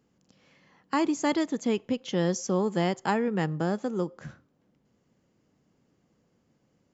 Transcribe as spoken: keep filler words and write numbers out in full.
I decided to take pictures so that I remember the look